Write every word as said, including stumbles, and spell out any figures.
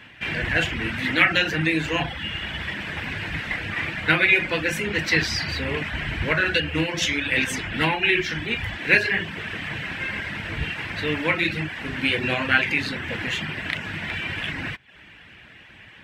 That has to be. If he's not done, something is wrong. Now when you're percussing the chest, so what are the notes you will elicit? Normally it should be resonant. So what do you think could be abnormalities of percussion?